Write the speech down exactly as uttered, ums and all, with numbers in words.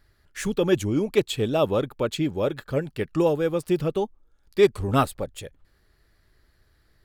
શું તમે જોયું કે છેલ્લા વર્ગ પછી વર્ગખંડ કેટલો અવ્યવસ્થિત હતો? તે ઘૃણાસ્પદ છે.